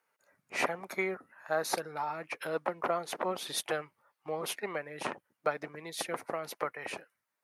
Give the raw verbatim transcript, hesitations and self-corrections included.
Shamkir has a large urban transport system mostly managed by the Ministry of Transportation.